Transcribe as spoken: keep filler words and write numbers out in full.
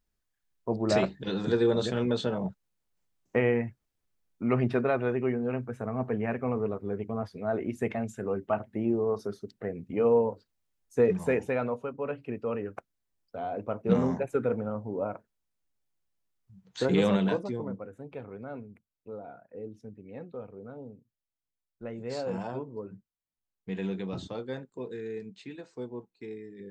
popular. Sí, el Atlético Nacional me suena más. Eh, los hinchas del Atlético Junior empezaron a pelear con los del Atlético Nacional y se canceló el partido, se suspendió, se, se, se No, ganó fue por escritorio. O sea, el partido nunca no. se terminó de jugar. Entonces, Sí, esas es una son cosas que lástima. me parecen que arruinan la, el sentimiento, arruinan la idea del Exacto. fútbol. Mire, lo que pasó acá en, Co- eh, en Chile fue porque